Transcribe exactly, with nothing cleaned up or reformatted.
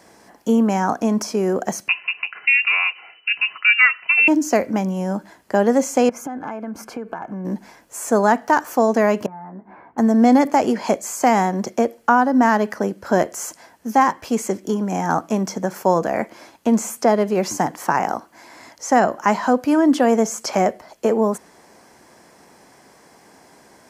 email into a insert menu, go to the Save Sent Items To button, select that folder again, and the minute that you hit send, it automatically puts that piece of email into the folder instead of your sent file. So I hope you enjoy this tip. It will